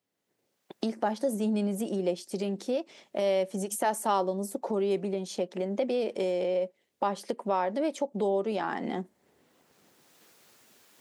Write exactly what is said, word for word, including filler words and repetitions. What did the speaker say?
İlk başta zihninizi iyileştirin ki e, fiziksel sağlığınızı koruyabilin şeklinde bir e, başlık vardı ve çok doğru yani.